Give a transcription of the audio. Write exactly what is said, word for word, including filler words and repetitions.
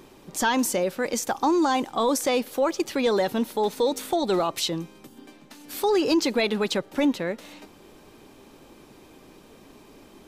Time saver is the online O C forty-three eleven full fold folder option. Fully integrated with your printer,